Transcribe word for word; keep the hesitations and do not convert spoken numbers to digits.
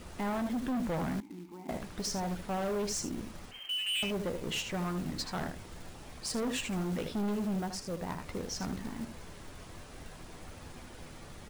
Alan had been born and bred beside a faraway sea. All of it was strong in his heart, so strong that he knew he must go back to it sometime.